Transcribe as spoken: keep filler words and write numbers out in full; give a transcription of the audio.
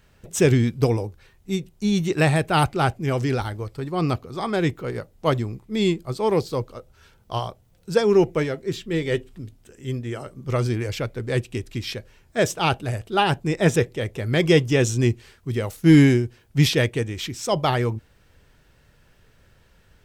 Egyszerű dolog. Így, így lehet átlátni a világot, hogy vannak az amerikaiak, vagyunk mi, az oroszok, a, a, az európaiak, és még egy India, Brazília, stb. Egy-két kisebb. Ezt át lehet látni, ezekkel kell megegyezni, ugye a fő viselkedési szabályok.